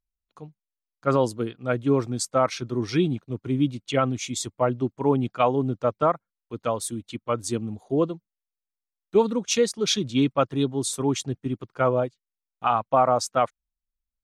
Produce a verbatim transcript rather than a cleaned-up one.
Казалось бы, надежный старший дружинник, но при виде тянущейся по льду прони колонны татар пытался уйти подземным ходом. То вдруг часть лошадей потребовалось срочно переподковать, а пара оставшихся